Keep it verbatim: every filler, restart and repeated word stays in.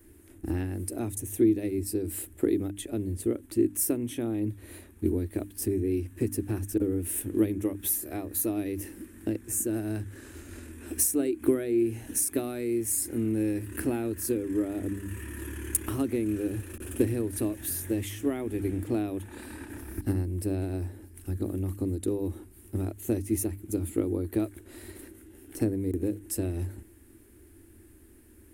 And after three days of pretty much uninterrupted sunshine, we woke up to the pitter-patter of raindrops outside. It's uh, slate grey skies, and the clouds are um, hugging the, the hilltops. They're shrouded in cloud. And uh, I got a knock on the door about thirty seconds after I woke up, telling me that uh,